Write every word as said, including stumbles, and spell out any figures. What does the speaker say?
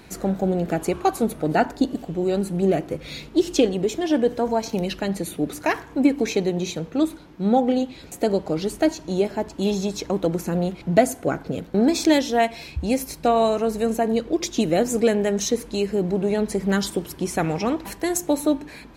komunikację, płacąc podatki i kupując bilety. I chcielibyśmy, żeby to właśnie mieszkańcy Słupska w wieku siedemdziesiąt plus mogli z tego korzystać i jechać, jeździć autobusami bezpłatnie. Myślę, że jest to rozwiązanie uczciwe względem wszystkich budujących nasz słupski samorząd. W ten sposób